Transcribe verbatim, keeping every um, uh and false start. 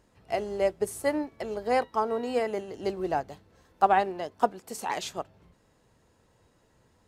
بالسن الغير قانونية للولادة، طبعا قبل تسعة أشهر.